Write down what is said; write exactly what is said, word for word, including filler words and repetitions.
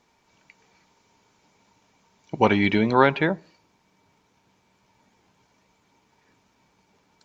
What are you doing around here?